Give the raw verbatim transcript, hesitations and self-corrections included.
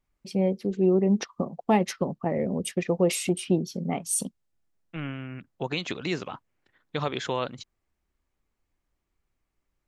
一些就是有点蠢坏蠢坏的人，我确实会失去一些耐心。嗯，我给你举个例子吧，就好比说，你